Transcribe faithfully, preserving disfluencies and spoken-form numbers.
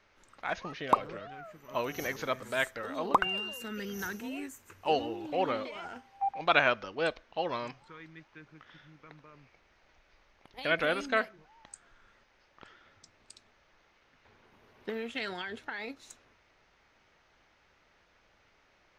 Ice cream machine out there. Oh, we can exit out the back door. Oh, look. Some McNuggies. Oh, hold up. I'm about to have the whip. Hold on. Can I drive this car? Did you say large fries?